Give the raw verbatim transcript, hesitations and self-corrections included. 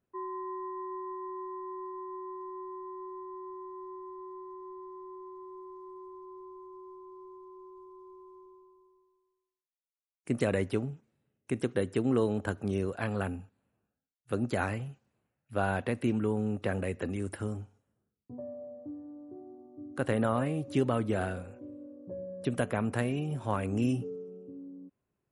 Kính chào đại chúng, kính chúc đại chúng luôn thật nhiều an lành, vững chãi và trái tim luôn tràn đầy tình yêu thương. Có thể nói chưa bao giờ chúng ta cảm thấy hoài nghi